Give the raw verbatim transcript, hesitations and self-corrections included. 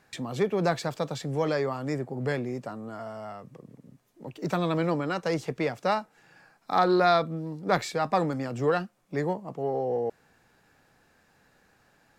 μαζί του. Εντάξει, αυτά τα συμβόλαια Ιωαννίδη Κουρμπέλη ήταν, ήταν αναμενόμενα, τα είχε πει αυτά. Αλλά εντάξει, θα πάρουμε μια τζούρα λίγο από...